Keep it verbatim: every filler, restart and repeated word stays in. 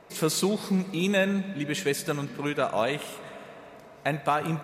versuchen Ihnen, liebe Schwestern und Brüder, euch ein paar